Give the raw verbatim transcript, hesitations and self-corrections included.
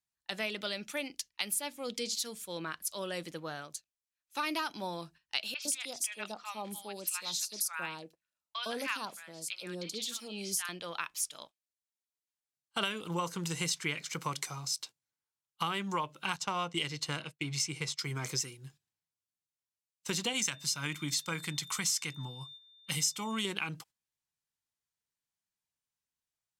available in print and several digital formats all over the world. Find out more at historyextra.com forward slash subscribe or look out for us in your digital newsstand or app store. Hello and welcome to the History Extra podcast. I'm Rob Attar, the editor of B B C History magazine. For today's episode, we've spoken to Chris Skidmore, a historian and